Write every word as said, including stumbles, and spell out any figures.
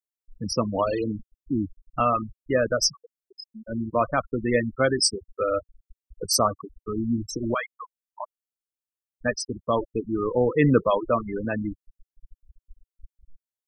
in some way. And mm. um, yeah, that's and like after the end credits of uh, of Cycle Through, you sort of wake up next to the boat that you're, or in the boat, don't you? And then you